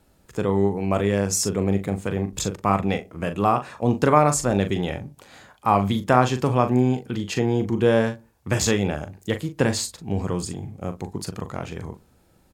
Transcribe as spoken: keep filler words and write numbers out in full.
kterou Marie s Dominikem Ferrym před pár dny vedla. On trvá na své nevině a vítá, že to hlavní líčení bude veřejné. Jaký trest mu hrozí, pokud se prokáže jeho